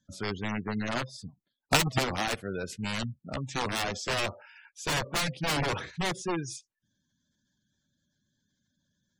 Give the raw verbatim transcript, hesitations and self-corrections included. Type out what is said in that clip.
If there's anything else, I'm too high for this, man. I'm too high. So, so thank you. This is